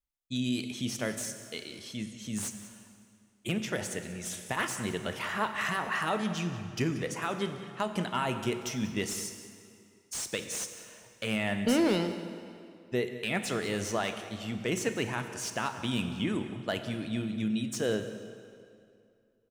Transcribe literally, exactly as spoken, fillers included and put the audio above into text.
he he starts he's he's interested and he's fascinated. Like, how how how did you do this? How did how can I get to this space? And mm. the answer is, like, you basically have to stop being you. Like, you you you need to